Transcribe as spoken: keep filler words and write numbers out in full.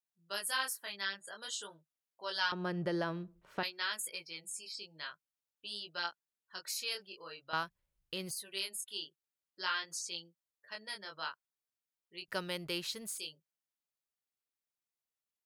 Bajaj finance ꯑꯃꯁꯨꯡ Cholamandalam finance ꯑꯦꯖꯦꯟꯁꯤꯁꯤꯡꯅ ꯄꯤꯕ ꯍꯛꯁꯦꯜꯒꯤ ꯑꯣꯏꯕ ꯏꯟꯁꯨꯔꯦꯟꯁꯀꯤ ꯄ꯭ꯂꯥꯟꯁꯤꯡ ꯈꯟꯅꯅꯕ ꯔꯤꯀꯃꯦꯟꯗꯦꯁꯟꯁꯤꯡ